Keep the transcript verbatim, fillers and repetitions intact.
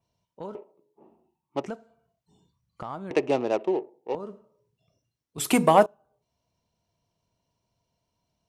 और मतलब काम ही अटक गया मेरा तो। और उसके बाद